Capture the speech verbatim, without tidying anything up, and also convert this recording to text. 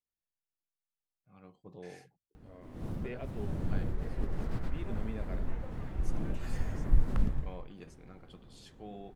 なるほど。で、あと、はい、そうビール飲みながら作るんですよ。あ、いいですね。なんかちょっと思考